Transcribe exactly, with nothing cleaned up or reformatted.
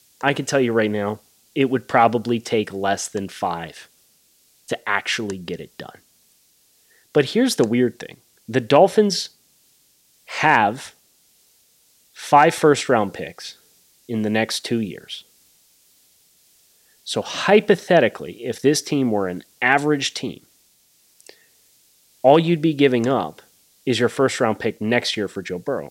I can tell you right now, it would probably take less than five to actually get it done. But here's the weird thing. The Dolphins have five first-round picks in the next two years. So hypothetically, if this team were an average team, all you'd be giving up is your first-round pick next year for Joe Burrow.